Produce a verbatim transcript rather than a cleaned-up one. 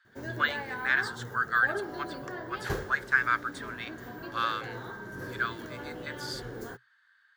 playing in Madison Square Garden. It's a once a once in a lifetime opportunity. Um, you know, it, it, it's